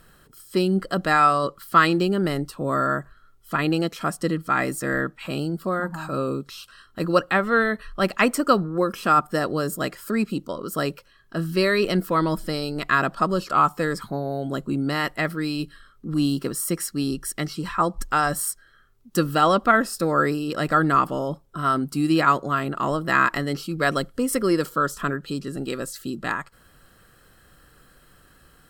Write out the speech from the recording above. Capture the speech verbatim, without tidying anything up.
think about finding a mentor, finding a trusted advisor, paying for a uh-huh. coach, like whatever. Like I took a workshop that was like three people. It was like a very informal thing at a published author's home. Like we met every week. It was six weeks. And she helped us develop our story, like our novel, um, do the outline, all of that. And then she read like basically the first hundred pages and gave us feedback.